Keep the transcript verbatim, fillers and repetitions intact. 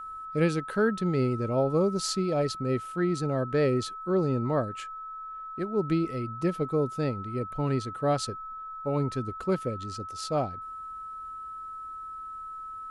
It has occurred to me that although the sea ice may freeze in our bays early in March, it will be a difficult thing to get ponies across it, owing to the cliff edges at the side.